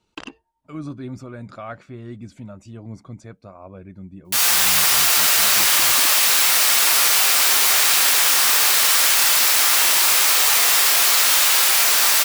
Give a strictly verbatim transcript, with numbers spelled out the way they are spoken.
Außerdem soll ein tragfähiges Finanzierungskonzept erarbeitet und die Aus